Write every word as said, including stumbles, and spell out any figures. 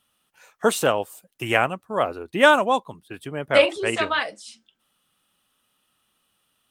herself, Deanna Purrazzo. Deanna, welcome to the Two Man Power. Thank you so much.